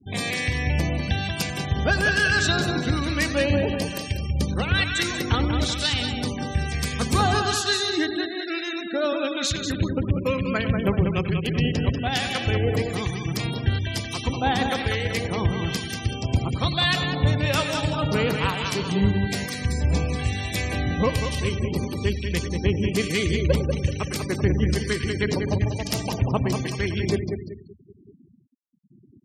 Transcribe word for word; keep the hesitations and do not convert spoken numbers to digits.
Listen to me, baby. Try to understand. I'd rather see you take a little girl and see you with a man. Come back, baby, come. Come back, baby, come. Come back, baby, I wanna play house with you. Oh, baby, baby, baby, baby, baby, baby, baby, baby, baby.